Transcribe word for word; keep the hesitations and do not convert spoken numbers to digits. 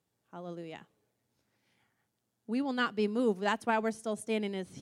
Hallelujah. We will not be moved. That's why we're still standing as